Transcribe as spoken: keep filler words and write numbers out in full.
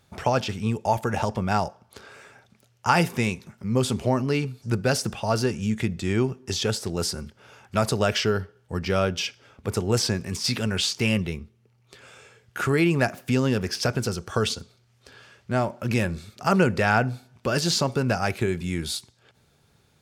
project and you offer to help them out. I think, most importantly, the best deposit you could do is just to listen, not to lecture or judge, but to listen and seek understanding, creating that feeling of acceptance as a person. Now, again, I'm no dad, but it's just something that I could have used.